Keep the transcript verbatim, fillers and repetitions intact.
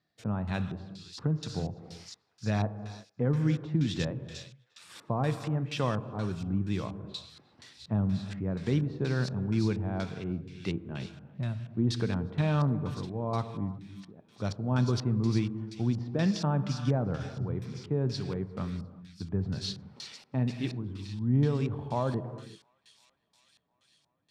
and I had this principle that every Tuesday, five p m sharp, I would leave the office. And she had a babysitter, and we would have a date night. Yeah. We just go downtown, we'd go for a walk, we'd glass of wine, go see a movie, but we'd spend time together, away from the kids, away from the business. And it was really hard at